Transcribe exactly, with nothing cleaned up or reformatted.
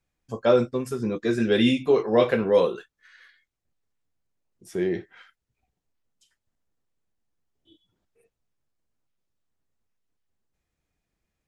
enfocado entonces en lo que es el verídico rock and roll. Sí.